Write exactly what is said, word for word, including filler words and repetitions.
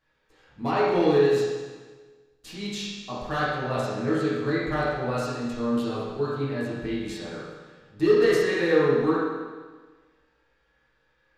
My goal is teach a practical lesson. And there's a great practical lesson in terms of working as a babysitter. Did they say they were work?